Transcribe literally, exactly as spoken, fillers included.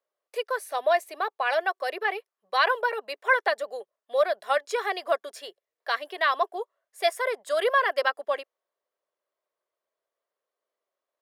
ଠିକ ସମୟ ସୀମା ପାଳନ କରିବାରେ ବାରମ୍ବାର ବିଫଳତା ଯୋଗୁଁ ମୋର ଧୈର୍ଯ୍ୟହାନି ଘଟୁଛି, କାହିଁକି ନା ଆମକୁ ଶେଷରେ ଜୋରିମାନା ଦେବାକୁ ପଡ଼ିବ।